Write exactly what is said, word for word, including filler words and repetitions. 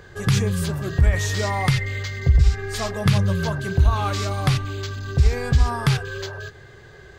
Your trips are the best, y'all. So go motherfucking par, y'all. Yeah, man.